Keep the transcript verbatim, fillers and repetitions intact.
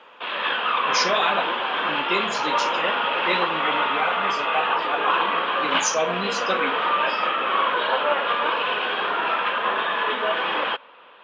Això ara, en temps de xiquet, tenen irremeiables atacs de pànic i amb somnis terribles.